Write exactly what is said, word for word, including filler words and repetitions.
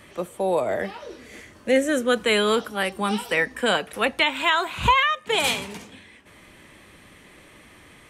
before. This is what they look like once they're cooked. What the hell happened?